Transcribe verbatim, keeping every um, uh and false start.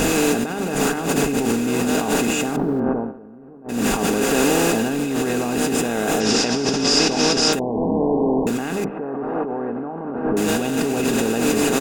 About a crowd of people were near after shouting the dog's name in public, and only realised his error as everybody stopped to stare. The man who shared his story anonymously went away to the lecture